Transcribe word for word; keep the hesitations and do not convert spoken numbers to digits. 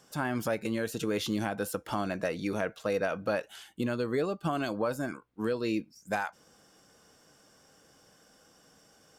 times, like in your situation, you had this opponent that you had played up, but, you know, the real opponent wasn't really that